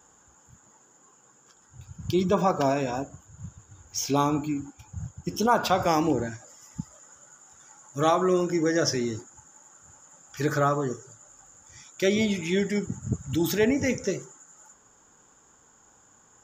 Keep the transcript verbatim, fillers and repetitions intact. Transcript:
कई दफ़ा कहा है यार, इस्लाम की इतना अच्छा काम हो रहा है और आप लोगों की वजह से ये फिर ख़राब हो जाता है। क्या ये यूट्यूब दूसरे नहीं देखते?